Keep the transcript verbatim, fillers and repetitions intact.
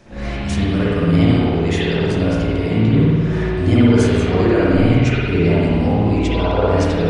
Sin embargo, njemu više da uzna stipendio, njemu da se folira neću, jer ja ne mogu ići na prvenstvo